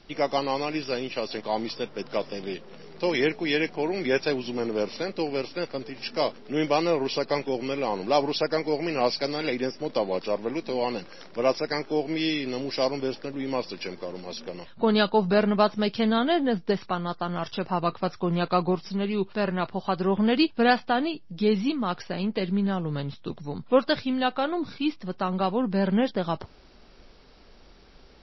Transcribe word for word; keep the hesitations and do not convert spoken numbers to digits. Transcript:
Տիկական անալիզը ինչ ասենք ամիսներ պետք է տևի։ Թող երկու-երեք օրում եթե ուզում են վերցնեն, թող վերցնեն, խնդիր չկա։ Նույն բանը ռուսական կողմն էլ անում։ Լավ, ռուսական կողմին հասկանալ է իրենց մոտ է վաճառվելու, թող անեն։ Վրացական կողմի նմուշարում վերցնելու իմաստը չեմ կարող հասկանալ։ Կոնյակով բեռնված մեքենաներն ըստ դեսպանատան առջև հավաքված կոնյակագործների ու բեռնափոխադրողների Վրաստանի Գեզի մաքսային տերմինալում են ստուգվում, որտեղ հիմնականում խիստ վտանգավոր բեռներ տեղափոխվում